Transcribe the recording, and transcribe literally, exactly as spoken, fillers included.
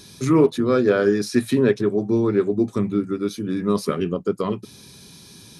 Toujours, tu vois, il y a ces films avec les robots, et les robots prennent de- le dessus des humains, ça arrive peut-être un